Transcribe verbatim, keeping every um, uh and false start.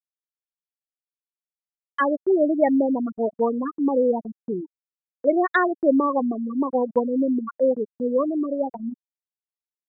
Agĩkũyũ rĩrĩa mena magongona marĩaga kĩ? Rĩrĩa Agĩkũyũ magomana magongona-inĩ ma Ũgĩkũyũ nĩ marĩaga mũtu.